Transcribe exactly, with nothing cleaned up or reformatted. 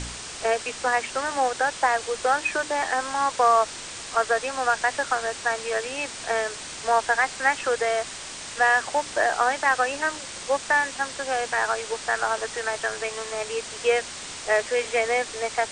بیست و هشتم مرداد برگزار شده، اما با آزادی موقت خانم اسفندیاری موافقت نشده و خب آقای بقایی هم گفتن، همونطور که آقای بقایی گفتن و حالا توی مجامع بین‌المللی دیگه توی ژنو نشست